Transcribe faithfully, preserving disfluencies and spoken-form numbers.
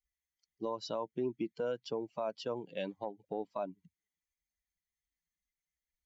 Law Shau Ping Peter, Chong Fa Cheong and Hong Po Fan.